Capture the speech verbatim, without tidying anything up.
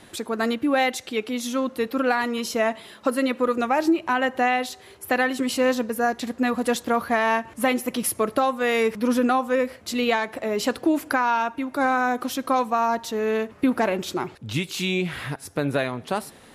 Przekładanie piłeczki, jakieś rzuty, turlanie się, chodzenie po równoważni, ale też staraliśmy się, żeby zaczerpnęły chociaż trochę zajęć takich sportowych, drużynowych, czyli jak siatkówka, piłka koszykowa czy piłka ręczna. Dzieci spędzają czas